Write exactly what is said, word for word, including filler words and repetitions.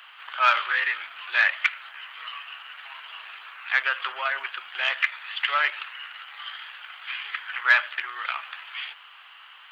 Uh, red and black. I got the wire with the black stripe and wrapped it around.